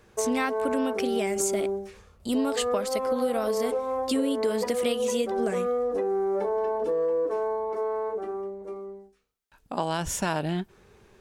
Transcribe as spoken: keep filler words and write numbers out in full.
desenhado por uma criança e uma resposta calorosa de um idoso da freguesia de Belém. Olá, Sara.